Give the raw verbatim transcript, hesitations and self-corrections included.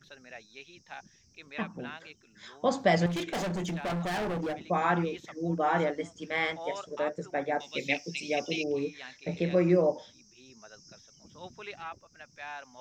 maqsad मेरा यही था कि मेरा Appunto. ब्लॉग एक लो Ho speso circa बजट में जा रहा centocinquanta हो, euro di फैमिली को भी acquario più सपोर्ट vari कर सकूँ allestimenti और आप assolutamente लोगों को sbagliati che mi ha consigliato देखने के lui, लिए यहाँ के perché poi io हेल्थ की भी मदद कर सकूँ। सो होपफुली आप अपना प्यार